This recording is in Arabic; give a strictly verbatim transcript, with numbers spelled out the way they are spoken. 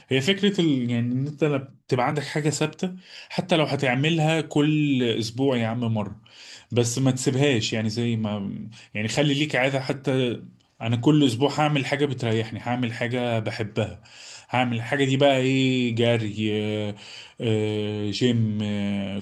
هي فكرة ال... يعني ان انت لما تبقى عندك حاجة ثابتة، حتى لو هتعملها كل اسبوع يا عم مرة، بس ما تسيبهاش يعني زي ما، يعني خلي ليك عادة حتى. انا كل اسبوع هعمل حاجة بتريحني، هعمل حاجة بحبها. هعمل الحاجة دي بقى ايه؟ جري، آه، آه، جيم، آه،